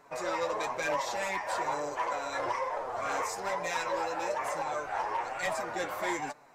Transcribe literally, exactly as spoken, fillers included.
to a little bit better shape, to uh, uh, slim down a little bit, so and some good food.